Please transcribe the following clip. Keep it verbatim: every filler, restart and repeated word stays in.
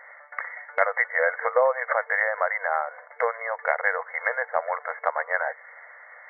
La noticia, el soldado de infantería de marina Antonio Carrero Jiménez ha muerto esta mañana